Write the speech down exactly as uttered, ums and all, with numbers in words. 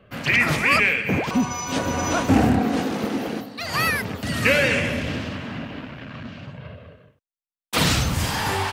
Defeated! Game!